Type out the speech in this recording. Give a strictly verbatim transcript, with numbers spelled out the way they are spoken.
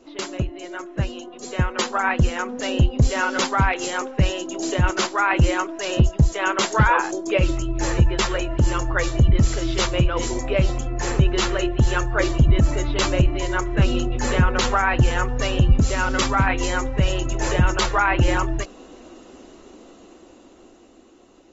And I'm saying you down to ride, yeah, I'm saying you down to ride, yeah, I'm saying you down to ride, yeah, I'm saying you down to ride. Fugazi, you niggas lazy, I'm crazy, this cause shit made no Fugazi. You niggas lazy, I'm crazy, this cause shit made. And I'm saying you down to ride, yeah, I'm saying you down to ride, yeah, I'm saying you down to ride, yeah, I'm saying